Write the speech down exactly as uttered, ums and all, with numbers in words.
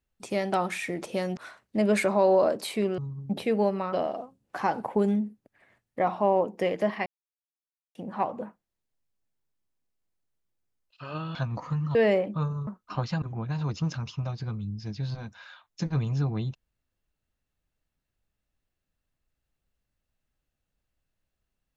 天到十天。那个时候我去了，你嗯，去过吗？呃，坎昆，然后对，这还挺好的。啊，坎昆啊，对，嗯、好像过，但是我经常听到这个名字，就是这个名字我一